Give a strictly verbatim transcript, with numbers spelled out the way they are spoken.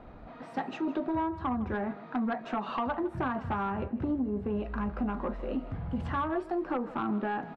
Sexual double entendre and retro horror and sci-fi B-movie iconography. Guitarist and co-founder